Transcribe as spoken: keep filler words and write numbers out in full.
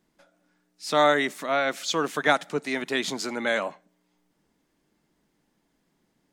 Sorry, I sort of forgot to put the invitations in the mail.